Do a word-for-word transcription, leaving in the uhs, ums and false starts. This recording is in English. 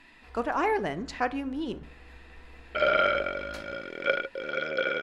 Go to Ireland? How do you mean? Uh,